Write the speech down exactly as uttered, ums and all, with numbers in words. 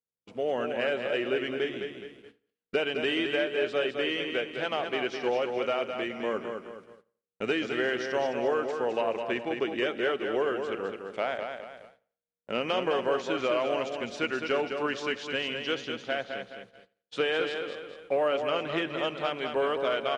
born as a living being. That indeed that is a being that cannot be destroyed without being murdered. Now these are very strong words for a lot of people, but yet they're the words that are fact. And a number of verses that I want us to consider, Job three sixteen, just in passing, says, "Or as none hidden untimely birth I had not